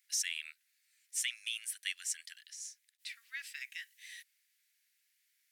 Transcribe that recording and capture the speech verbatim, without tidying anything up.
The same, same means that they listen to this. Terrific. And